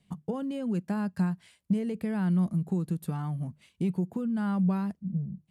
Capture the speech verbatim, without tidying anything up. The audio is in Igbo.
ọ na-eweta aka n'elekere anọ nke ụtụtụ ahụ ikuku na-agba